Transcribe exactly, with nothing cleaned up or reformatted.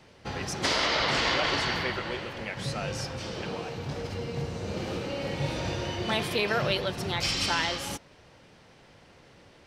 Basically. What is your favorite weightlifting exercise and why? My favorite weightlifting exercise